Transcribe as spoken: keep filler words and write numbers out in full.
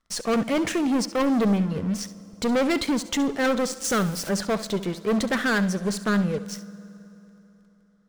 on entering his own dominions, delivered his two eldest sons as hostages into the hands of the Spaniards.